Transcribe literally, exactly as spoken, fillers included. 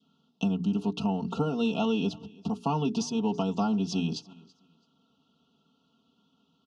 and a beautiful tone. Currently, Ellie is profoundly disabled by Lyme disease.